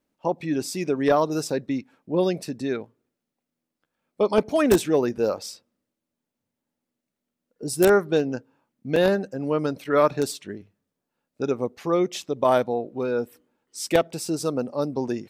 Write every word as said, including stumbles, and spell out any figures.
help you to see the reality of this, I'd be willing to do. But my point is really this, is there have been men and women throughout history that have approached the Bible with skepticism and unbelief.